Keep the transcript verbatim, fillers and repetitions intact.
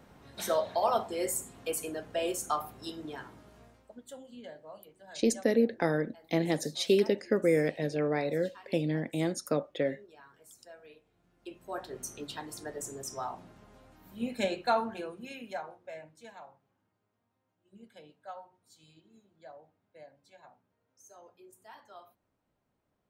So all of this is in the base of yin yang. She studied art and has achieved a career as a writer, painter, and sculptor. Yin yang is very important in Chinese medicine as well. So instead of